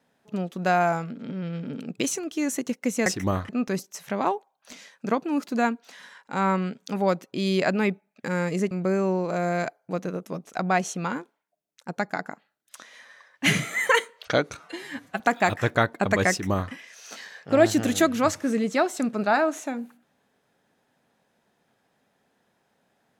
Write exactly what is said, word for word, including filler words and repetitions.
Ну, туда м, песенки с этих кассет. Спасибо. Ну, то есть цифровал, дропнул их туда. Um, вот, и одной uh, из этих был uh, вот этот вот Абасима Атакака. Как? Атакак. Атакак, Абасима. Короче, ага. Трючок жестко залетел, всем понравился.